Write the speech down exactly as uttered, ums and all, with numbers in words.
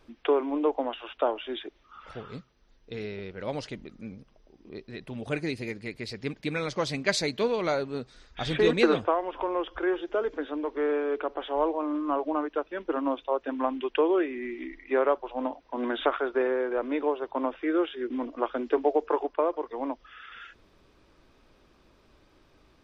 todo el mundo como asustado, sí, sí. Joder. Eh, pero vamos, que eh, tu mujer que dice que, que, que se tiemblan las cosas en casa y todo, la, ¿has sentido sí, miedo? Sí, estábamos con los críos y tal y pensando que, que ha pasado algo en alguna habitación, pero no, estaba temblando todo y, y ahora, pues bueno, con mensajes de, de amigos, de conocidos y bueno, la gente un poco preocupada porque, bueno,